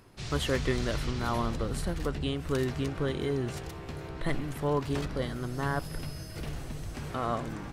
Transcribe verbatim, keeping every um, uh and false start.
Let's start doing that from now on, but let's talk about the gameplay. The gameplay is Pentonfall gameplay on the map. Um,